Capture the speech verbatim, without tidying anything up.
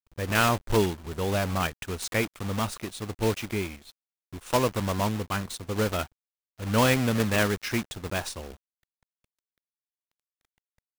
They now pulled with all their might to escape from the muskets of the Portuguese, who followed them along the banks of the river, annoying them in their retreat to the vessel.